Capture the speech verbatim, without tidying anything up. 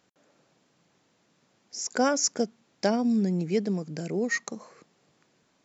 сказка там на неведомых дорожках